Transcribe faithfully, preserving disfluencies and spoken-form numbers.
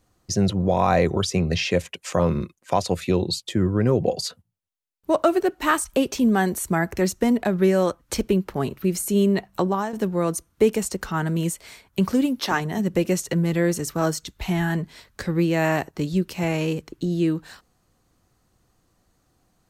reasons why we're seeing the shift from fossil fuels to renewables? Well, over the past eighteen months, Mark, there's been a real tipping point. We've seen a lot of the world's biggest economies, including China, the biggest emitters, as well as Japan, Korea, the U K, the E U,